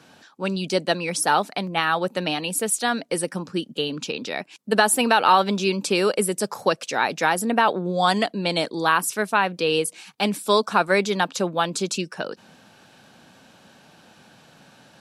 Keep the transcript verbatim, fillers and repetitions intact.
when you did them yourself, and now with the Mani system is a complete game changer. The best thing about Olive and June too is it's a quick dry. Dries in about one minute, lasts for five days, and full coverage in up to one to two coats.